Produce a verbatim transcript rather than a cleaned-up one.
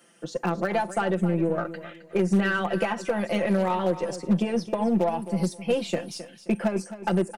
Uh, right outside of New York, is now a gastroenterologist, gives bone broth to his patients because of its